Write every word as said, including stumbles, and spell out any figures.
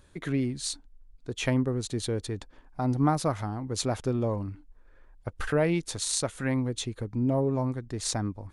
degrees, the chamber was deserted, and Mazarin was left alone, a prey to suffering which he could no longer dissemble.